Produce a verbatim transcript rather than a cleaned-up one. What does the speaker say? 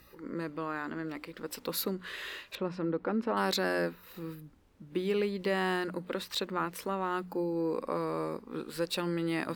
mi bylo, já nevím, nějakých dvacet osm, šla jsem do kanceláře v bílý den, uprostřed Václaváku, uh, začal mě